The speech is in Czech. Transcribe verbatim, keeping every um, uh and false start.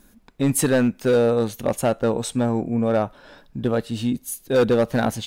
incident z dvacátého osmého února devatenáct set